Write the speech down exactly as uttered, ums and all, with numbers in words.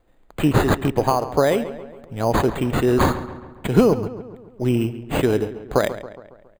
teaches people how to pray. He also teaches to whom we should pray.